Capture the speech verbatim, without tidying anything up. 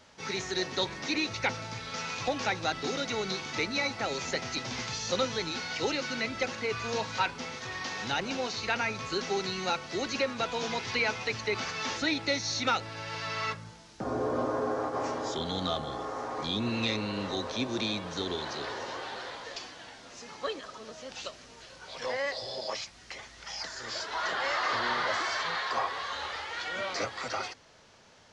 お送りするドッキリ企画。今回は道路上にベニヤ板を設置、その上に強力粘着テープを貼る。何も知らない通行人は工事現場と思ってやってきてくっついてしまう。その名も人間ゴキブリゾロゾロ。すごいなこのセット。これをこうして外して、これがそうか見てください。